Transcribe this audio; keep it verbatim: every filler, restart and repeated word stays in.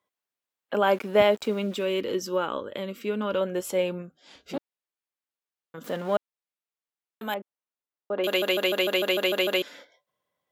like there to enjoy it as well. And if you're not on the same, then what am I?